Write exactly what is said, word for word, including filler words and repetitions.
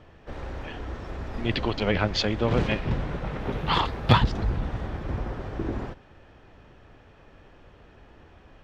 You need to go to the right hand side of it, mate. Oh, bastard.